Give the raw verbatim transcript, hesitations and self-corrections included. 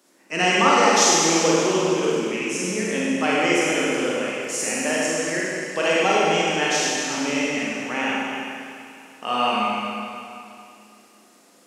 And I might actually go a little bit of ways in here, and by ways I'm going to put like sandbags over here, but I might make them actually come in and round. Um,